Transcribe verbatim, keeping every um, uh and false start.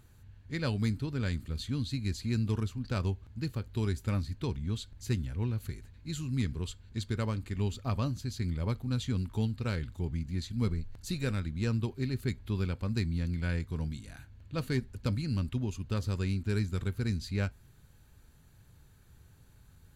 El aumento de la inflación sigue siendo resultado de factores transitorios, señaló la Fed, y sus miembros esperaban que los avances en la vacunación contra el COVID diecinueve sigan aliviando el efecto de la pandemia en la economía. La Fed también mantuvo su tasa de interés de referencia